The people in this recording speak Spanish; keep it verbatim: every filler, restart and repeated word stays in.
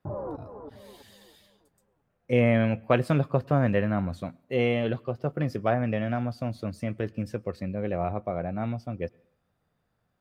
Eh, ¿cuáles son los costos de vender en Amazon? Eh, los costos principales de vender en Amazon son siempre el quince por ciento que le vas a pagar en Amazon, que es